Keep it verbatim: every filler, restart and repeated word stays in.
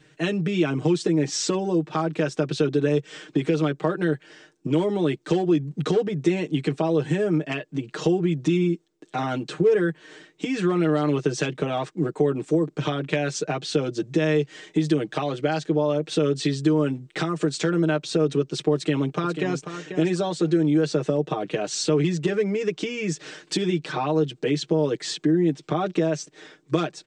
N B, I'm hosting a solo podcast episode today because my partner, normally Colby, Colby Dant, you can follow him at the Colby D on Twitter. He's running around with his head cut off, recording four podcast episodes a day. He's doing college basketball episodes. He's doing conference tournament episodes with the Sports Gambling Podcast, Gambling Podcast. And he's also doing U S F L podcasts. So he's giving me the keys to the College Baseball Experience podcast. But